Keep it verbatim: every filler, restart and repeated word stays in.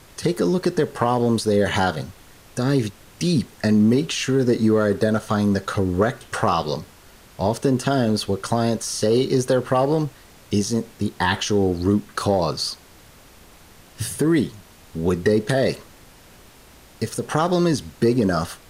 Take a look at their problems they are having. Dive deep and make sure that you are identifying the correct problem. Oftentimes, what clients say is their problem isn't the actual root cause. Three, would they pay? If the problem is big enough,